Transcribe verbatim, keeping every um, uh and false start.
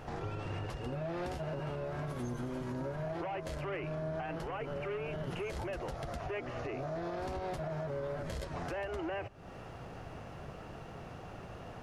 Right three, and right three, keep middle, sixty. Then left.